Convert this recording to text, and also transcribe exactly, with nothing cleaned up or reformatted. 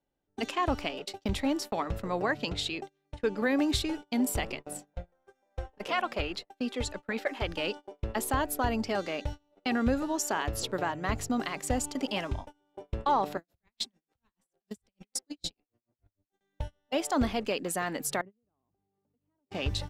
The cattle cage can transform from a working chute to a grooming chute in seconds. The cattle cage features a Prefert headgate, a side sliding tailgate, and removable sides to provide maximum access to the animal, all for a fraction of the price of a standard squeeze chute. Based on the headgate design that started it all, the cattle cage